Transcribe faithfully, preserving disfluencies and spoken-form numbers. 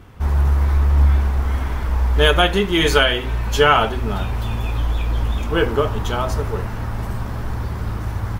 Now they did use a jar, didn't they? We haven't got any jars, have we?